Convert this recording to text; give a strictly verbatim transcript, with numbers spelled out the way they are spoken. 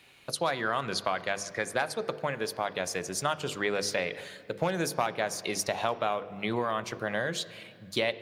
That's why you're on this podcast, because that's what the point of this podcast is. It's not just real estate. The point of this podcast is to help out newer entrepreneurs get